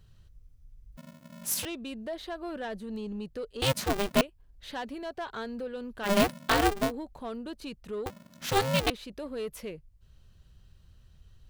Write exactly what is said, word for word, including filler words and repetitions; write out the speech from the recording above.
শ্রী বিদ্যাসাগর রাজু নির্মিত এই ছবিতে স্বাধীনতা আন্দোলনকালের আরও বহু খণ্ডচিত্রও সন্নিবেশিত হয়েছে।